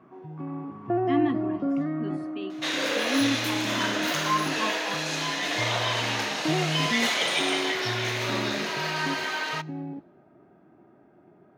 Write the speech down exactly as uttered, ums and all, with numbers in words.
Immigrants who speak Spanish